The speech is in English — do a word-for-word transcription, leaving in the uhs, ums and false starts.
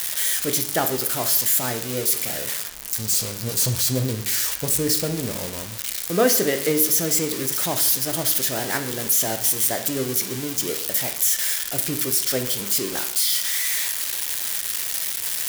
which is double the cost of five years ago. So, so much money. What are they spending it all on? Well, most of it is associated with the cost of the hospital and ambulance services that deal with the immediate effects of people's drinking too much.